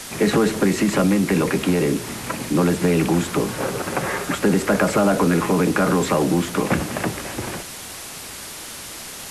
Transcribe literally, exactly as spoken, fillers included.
Eso es precisamente lo que quieren. No les dé el gusto. Usted está casada con el joven Carlos Augusto.